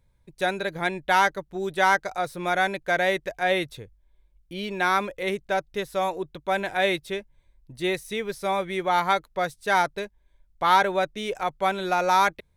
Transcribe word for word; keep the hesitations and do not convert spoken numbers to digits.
चन्द्रघण्टाक पूजाक स्मरण करैत अछि, ई नाम एहि तथ्यसँ उत्पन्न अछि जे शिवसँ विवाहक पश्चात पार्वती अपन ललाट